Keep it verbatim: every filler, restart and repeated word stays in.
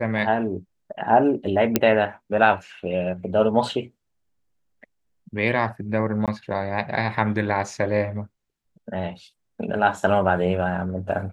تمام. هل هل اللعيب بتاعي ده بيلعب في في الدوري المصري؟ بيلعب في الدوري المصري، آه، يا- يا الحمد لله على السلامة. ماشي، لا السلامة بعد ايه بقى يا عم انت؟